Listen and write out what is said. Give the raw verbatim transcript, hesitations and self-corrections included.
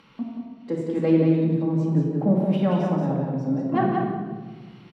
Parce que là, il y a une forme aussi de confiance envers le consommateur.